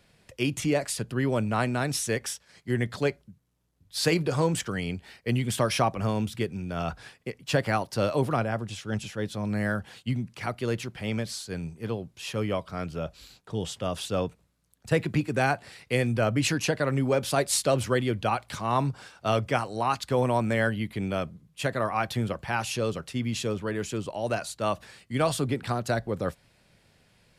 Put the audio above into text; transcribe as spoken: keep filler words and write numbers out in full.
A T X to three one nine nine six. You're going to click Save to Home screen, and you can start shopping homes, getting uh, check out uh, overnight averages for interest rates on there. You can calculate your payments, and it'll show you all kinds of cool stuff. So take a peek at that, and uh, be sure to check out our new website, Stubbs Radio dot com. Uh, got lots going on there. You can uh, check out our iTunes, our past shows, our T V shows, radio shows, all that stuff. You can also get in contact with our